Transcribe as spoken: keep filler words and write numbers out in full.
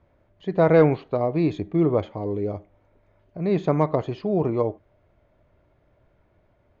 Sitä reunustaa viisi pylväshallia, ja niissä makasi suuri joukko